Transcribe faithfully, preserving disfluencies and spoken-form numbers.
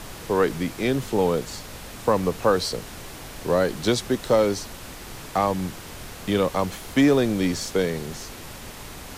separate the influence from the person, right? Just because I'm, you know, I'm feeling these things